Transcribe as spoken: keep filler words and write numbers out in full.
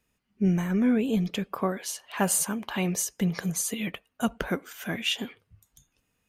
Mammary intercourse has sometimes been considered a perversion.